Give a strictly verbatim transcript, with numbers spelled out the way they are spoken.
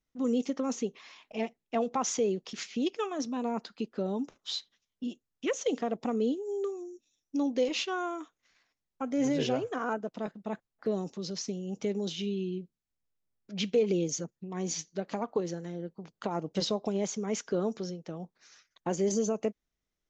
bonita. Então, assim, é, é um passeio que fica mais barato que Campos. E, e assim, cara, para mim não, não deixa a desejar, desejar. em nada para Campos, assim, em termos de, de beleza. Mas daquela coisa, né? Claro, o pessoal conhece mais Campos, então, às vezes até